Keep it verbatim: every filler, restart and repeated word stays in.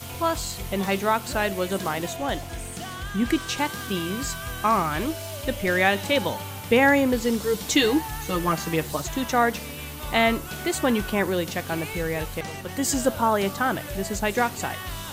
plus, and hydroxide was a minus one. You could check these on the periodic table. Barium is in group two, so it wants to be a plus two charge, and this one you can't really check on the periodic table, but this is a polyatomic. This is hydroxide.